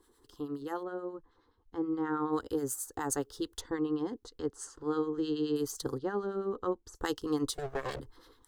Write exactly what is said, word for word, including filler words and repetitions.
became yellow, and now is, as I keep turning it, it's slowly still yellow, oh, spiking into red.